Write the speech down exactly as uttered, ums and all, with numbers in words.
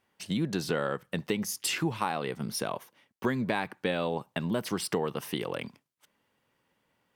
you deserve and thinks too highly of himself. Bring back Bill, and let's restore the feeling.